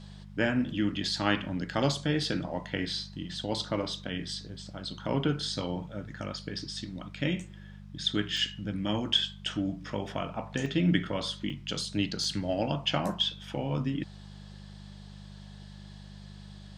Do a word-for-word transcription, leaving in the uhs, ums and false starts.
Then you decide on the color space. In our case, the source color space is iso-coded, so uh, the color space is C M Y K. You switch the mode to profile updating because we just need a smaller chart for the